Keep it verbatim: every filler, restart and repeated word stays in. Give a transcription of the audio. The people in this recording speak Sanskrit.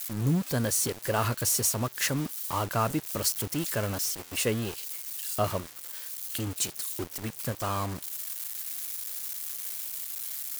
नूतनस्य ग्राहकस्य समक्षम् आगामिप्रस्तुतीकरणस्य विषये अहं किञ्चित् उद्विग्नताम्